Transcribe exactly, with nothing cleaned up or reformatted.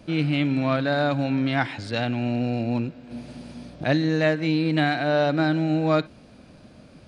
عليهم ولا هم يحزنون الذين آمنوا